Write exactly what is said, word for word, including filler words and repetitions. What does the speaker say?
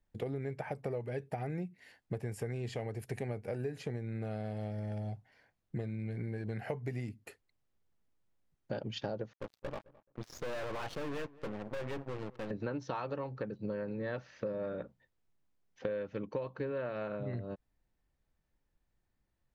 بتقول له ان انت حتى لو بعدت عني ما تنسانيش، او ما تفتكر، ما تقللش من آه، من من من حب ليك. لا مش عارف بصراحة، بس أنا عشان هي كنت بحبها جدا، وكانت نانسي عجرم كانت مغنية في في في لقاء كده. مم.